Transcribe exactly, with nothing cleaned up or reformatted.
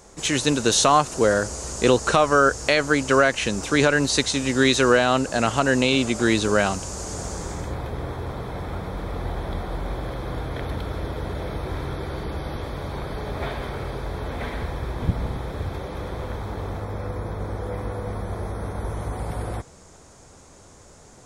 Features into the software, it'll cover every direction, three hundred sixty degrees around and one hundred eighty degrees around.